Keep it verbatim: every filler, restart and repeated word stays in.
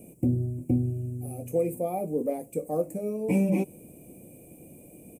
Uh, twenty-five, we're back to Arco.